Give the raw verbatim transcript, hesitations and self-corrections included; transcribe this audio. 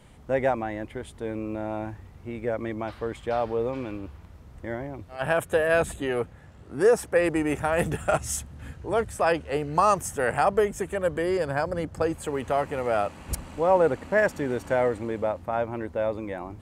They got my interest, and uh, he got me my first job with them, and here I am. I have to ask you, this baby behind us looks like a monster. How big is it going to be, and how many plates are we talking about? Well, the capacity of this tower is going to be about five hundred thousand gallons.